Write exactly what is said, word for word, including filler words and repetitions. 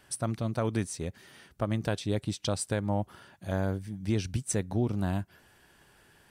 stamtąd audycję. Pamiętacie, jakiś czas temu e, wierzbice górne